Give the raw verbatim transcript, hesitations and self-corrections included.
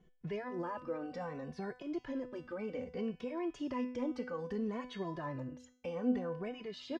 Their lab-grown diamonds are independently graded and guaranteed identical to natural diamonds, and they're ready to ship